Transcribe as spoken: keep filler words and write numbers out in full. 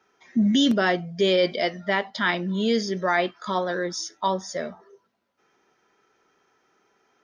Biba did at that time use bright colors also.